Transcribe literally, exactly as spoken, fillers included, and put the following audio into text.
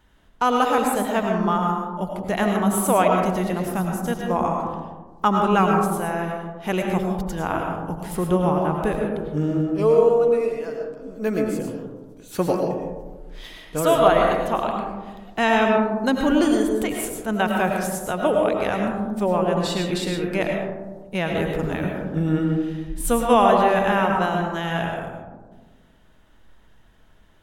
Alla höll sig hemma och det enda man såg när man tittade ut genom fönstret var ambulanser, helikoptrar och Foodora-bud. Mm. Jo, men det, det minns jag. Så var det. det var Så var det ett tag. Um, men politiskt, den där första vågen, våren tjugo tjugo, är det ju på nu. Mm. Så var ju även... Uh,